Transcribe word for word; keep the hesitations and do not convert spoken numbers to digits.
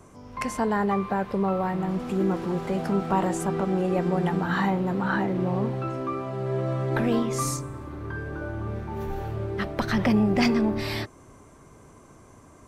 Kasalanan ba gumawa ng di mabuti kumpara sa pamilya mo na mahal na mahal mo? Grace, napakaganda ng